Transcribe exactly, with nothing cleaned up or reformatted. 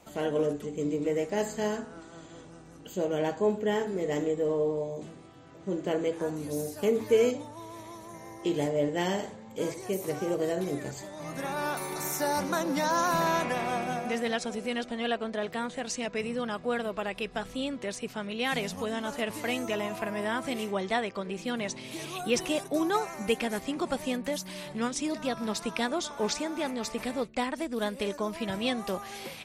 Salgo lo imprescindible de casa, solo a la compra, me da miedo juntarme con gente y la verdad es que prefiero quedarme en casa. Desde la Asociación Española contra el Cáncer se ha pedido un acuerdo para que pacientes y familiares puedan hacer frente a la enfermedad en igualdad de condiciones. Y es que uno de cada cinco pacientes no han sido diagnosticados o se han diagnosticado tarde durante el confinamiento.